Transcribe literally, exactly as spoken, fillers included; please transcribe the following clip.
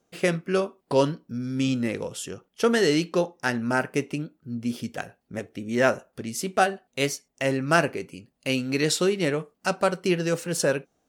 ejemplo, con mi negocio. Yo me dedico al marketing digital. Mi actividad principal es el marketing e ingreso dinero a partir de ofrecer